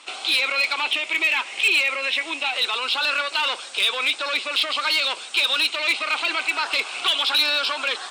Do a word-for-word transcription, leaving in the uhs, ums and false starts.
Quiebro de Camacho de primera, quiebro de segunda, el balón sale rebotado. Qué bonito lo hizo el Soso Gallego, qué bonito lo hizo Rafael Martín Vázquez. Cómo salió de dos hombres.